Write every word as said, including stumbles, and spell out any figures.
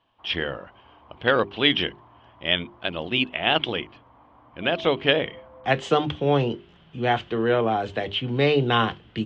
chair, a paraplegic, and an elite athlete. And that's okay. At some point, you have to realize that you may not be